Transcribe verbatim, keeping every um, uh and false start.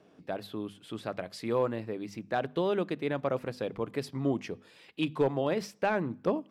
visitar sus, sus atracciones, de visitar todo lo que tienen para ofrecer, porque es mucho. Y como es tanto,